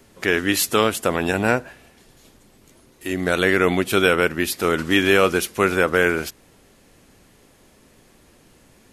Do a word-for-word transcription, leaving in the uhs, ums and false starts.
que he visto esta mañana y me alegro mucho de haber visto el vídeo después de haber